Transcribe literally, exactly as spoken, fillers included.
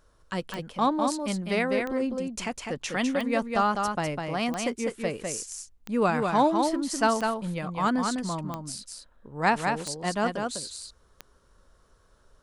I can, I can almost, almost invariably, invariably detect the trend, the trend of your thoughts, thoughts by a glance, glance at your face. face. You are, you are Holmes himself, himself in your, in your honest, honest moments, moments. Raffles, Raffles at, at others. others.